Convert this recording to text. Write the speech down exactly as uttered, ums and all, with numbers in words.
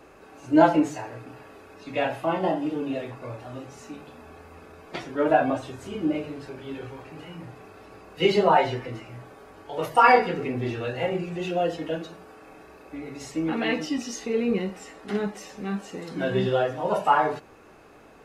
There's nothing sadder than that. So you gotta find that needle and you gotta grow that little seed. So grow that mustard seed and make it into a beautiful container. Visualize your container. All the fire people can visualize. Hey, do you visualize your dungeon? Have you seen your I'm dungeon? Actually just feeling it, not not saying. Not visualizing. All the fire